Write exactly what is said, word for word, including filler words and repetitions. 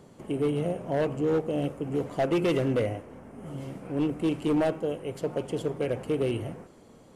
की गई है और जो जो खादी के झंडे हैं उनकी कीमत एक सौ पच्चीस रुपये रखी गई है।